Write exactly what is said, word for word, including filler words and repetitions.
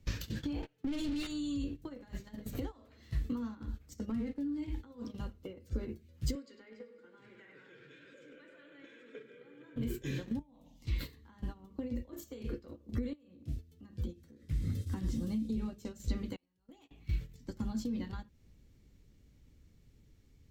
でネイビーっぽい感じなんですけど、まあちょっと真逆のね青になってすごい情緒大丈夫かなみたいな心配されないなんですけども、あのこれで落ちていくとグレーになっていく感じのね色落ちをするみたいなのでちょっと楽しみだなって